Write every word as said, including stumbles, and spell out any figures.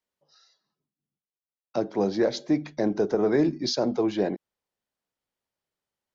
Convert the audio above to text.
Eclesiàstic entre Taradell i Santa Eugènia.